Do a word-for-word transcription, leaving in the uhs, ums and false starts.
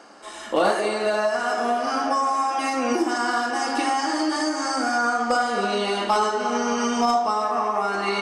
وإذا ألقوا منها مكانا ضيقا مقررا